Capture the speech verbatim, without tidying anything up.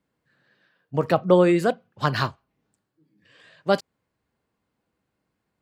Một cặp đôi rất hoàn hảo. Và